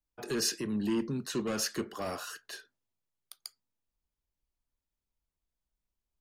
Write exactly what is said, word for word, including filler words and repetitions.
Hat es im Leben zu was gebracht?